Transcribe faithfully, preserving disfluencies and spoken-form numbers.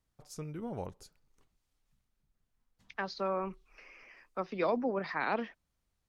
platsen du har valt? Alltså, varför jag bor här